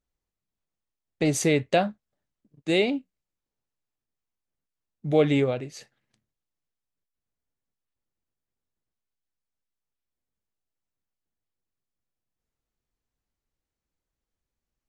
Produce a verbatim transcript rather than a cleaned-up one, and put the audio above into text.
peseta de bolívares.